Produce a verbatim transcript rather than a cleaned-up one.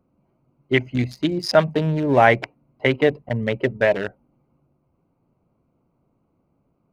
If you see something you like, take it and make it better.